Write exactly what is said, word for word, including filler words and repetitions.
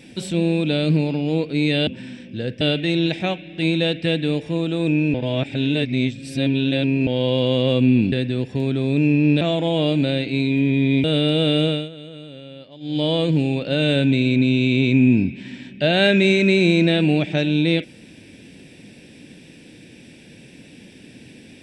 رسوله الرؤيا لتبالحق لتدخلن رحلة سملا رام تدخلن رام إن شاء الله آمنين آمنين محلق